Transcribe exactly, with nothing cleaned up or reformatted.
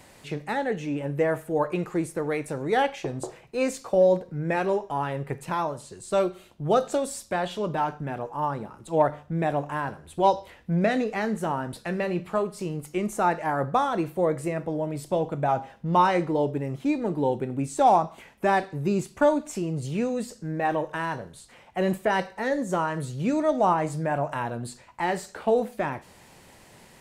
energy and therefore increase the rates of reactions is called metal ion catalysis. So what's so special about metal ions or metal atoms? Well, many enzymes and many proteins inside our body, for example, when we spoke about myoglobin and hemoglobin, we saw that these proteins use metal atoms. And in fact, enzymes utilize metal atoms as cofactors.